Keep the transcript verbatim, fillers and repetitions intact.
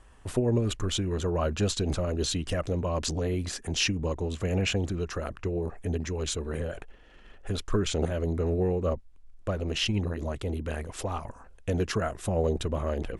The foremost pursuers arrived just in time to see Captain Bob's legs and shoe buckles vanishing through the trap door in the joist overhead, his person having been whirled up by the machinery like any bag of flour, and the trap falling to behind him.